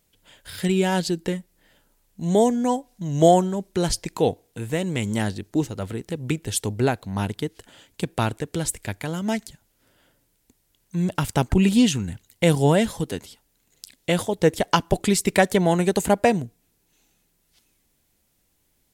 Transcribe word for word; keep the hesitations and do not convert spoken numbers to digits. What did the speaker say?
χρειάζεται μόνο, μόνο πλαστικό. Δεν με νοιάζει πού θα τα βρείτε, μπείτε στο black market και πάρτε πλαστικά καλαμάκια. Αυτά που λυγίζουνε. Εγώ έχω τέτοια. Έχω τέτοια αποκλειστικά και μόνο για το φραπέ μου.